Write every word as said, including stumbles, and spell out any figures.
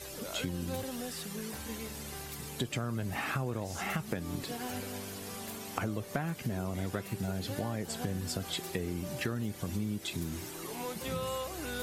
to determine how it all happened, I look back now and I recognize why it's been such a journey for me to